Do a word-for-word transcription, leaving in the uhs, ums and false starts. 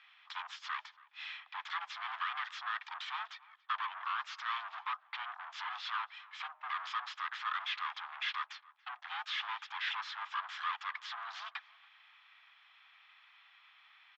Adventszeit. Der traditionelle Weihnachtsmarkt entfällt, aber in Ortsteilen wie Ockengen und Selchow finden am Samstag Veranstaltungen statt. In Preetz schlägt der Schlosshof am Freitag zu Musik